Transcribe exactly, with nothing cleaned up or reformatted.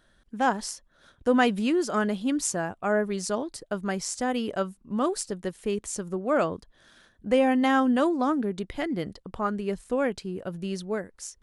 Thus, though my views on ahimsa are a result of my study of most of the faiths of the world, they are now no longer dependent upon the authority of these works,